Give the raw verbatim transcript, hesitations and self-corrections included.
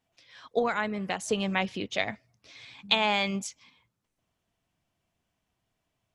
or I'm investing in my future. And